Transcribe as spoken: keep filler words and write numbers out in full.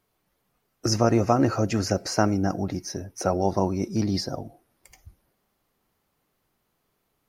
Zwariowany chodził za psami na ulicy, całował je i lizał.